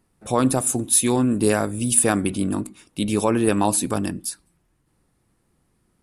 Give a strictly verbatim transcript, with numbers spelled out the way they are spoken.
Pointer-Funktion der Wii-Fernbedienung, die die Rolle der Maus übernimmt.